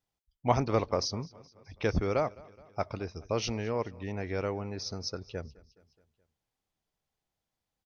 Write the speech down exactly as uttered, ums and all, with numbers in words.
Muḥend Belqasem, akka tura aql-it d ajenyur n yinagarawen n yisensa lkamen.